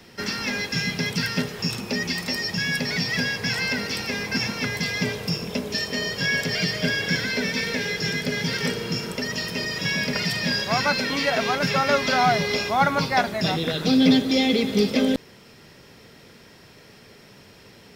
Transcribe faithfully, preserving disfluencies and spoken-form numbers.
प्याड़ी